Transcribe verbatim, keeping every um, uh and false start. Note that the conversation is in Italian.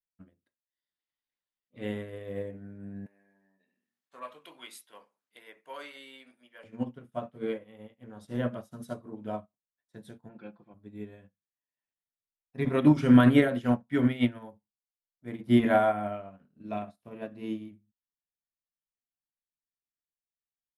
Ehm, soprattutto questo. E poi mi piace molto il fatto che è, è una serie abbastanza cruda, nel senso che comunque ecco, fa vedere, riproduce in maniera diciamo più o meno veritiera la storia dei